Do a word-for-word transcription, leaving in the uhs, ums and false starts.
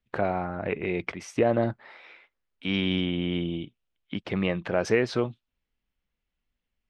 eh, cristiana y, y que mientras eso